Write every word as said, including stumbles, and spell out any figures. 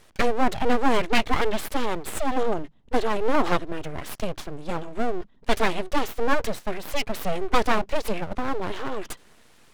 I would, in a word, make her understand, so alone, that I know how the murderer escaped from the Yellow Room, that I have guessed the motives for her secrecy, and that I pity her with all my heart.